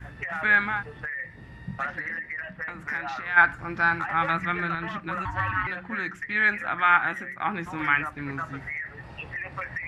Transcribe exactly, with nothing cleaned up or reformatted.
Filme. Also kein Scherz und dann, aber das war mir dann schon, das ist eine coole Experience, aber es ist jetzt auch nicht so meins, die Musik.